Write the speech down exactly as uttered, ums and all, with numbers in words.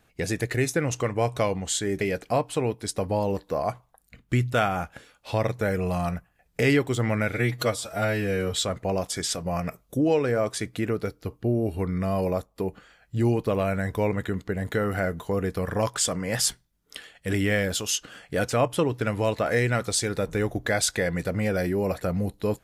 Ja sitten kristinuskon vakaumus siitä, että absoluuttista valtaa pitää harteillaan ei joku semmoinen rikas äijä jossain palatsissa, vaan kuoliaaksi kidutettu, puuhun naulattu, juutalainen kolmekymppinen köyhä ja koditon raksamies, eli Jeesus. Ja että se absoluuttinen valta ei näytä siltä, että joku käskee, mitä mieleen juolahtaa ja muut tot.